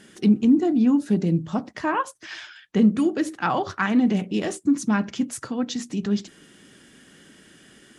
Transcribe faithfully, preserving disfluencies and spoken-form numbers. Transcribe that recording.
im Interview für den Podcast, denn du bist auch eine der ersten Smart Kids Coaches, die durch die